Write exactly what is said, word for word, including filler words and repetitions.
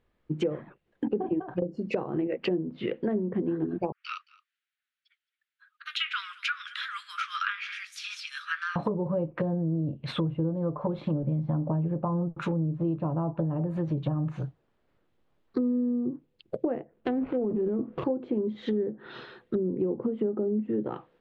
你就不停的去找那个证据，那你肯定能找到的。那这种证，他如果说暗示是积极的话，那会不会跟你所学的那个 coaching 有点相关，就是帮助你自己找到本来的自己这样子？嗯，会，但是我觉得 coaching 是嗯有科学根据的。